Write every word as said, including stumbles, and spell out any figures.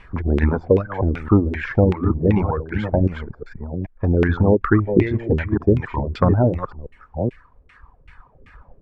When the selection of food is shown in many workers' families, and there is no appreciation of its influence on health.